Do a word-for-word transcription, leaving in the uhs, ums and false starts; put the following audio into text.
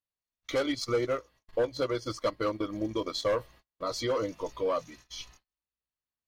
Kelly Slater, once veces campeón del mundo de surf, nació en Cocoa Beach.